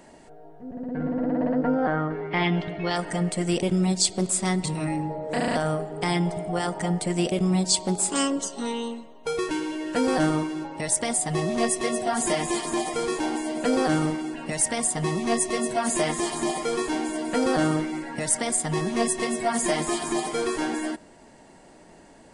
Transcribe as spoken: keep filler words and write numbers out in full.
Hello, and welcome to the Enrichment Center. Hello, and welcome to the Enrichment Center. Hello, your specimen has been processed. Hello, your specimen has been processed. Hello, your specimen has been processed.